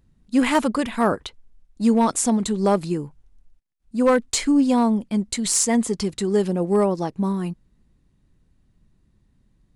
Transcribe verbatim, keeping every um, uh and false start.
You have a good heart. You want someone to love you. You are too young and too sensitive to live in a world like mine.